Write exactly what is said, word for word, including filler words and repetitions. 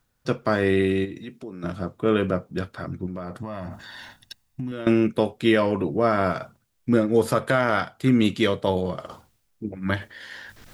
จะไปญี่ปุ่นนะครับก็เลยแบบอยากถามคุณบาสว่าเมืองโตเกียวหรือว่าเมืองโอซาก้าที่มีเกียวโตอ่ะงงไหม